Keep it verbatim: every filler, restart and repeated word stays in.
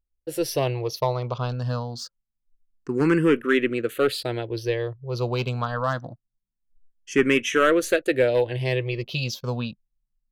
as the sun was falling behind the hills. The woman who had greeted me the first time I was there was awaiting my arrival. She had made sure I was set to go and handed me the keys for the week.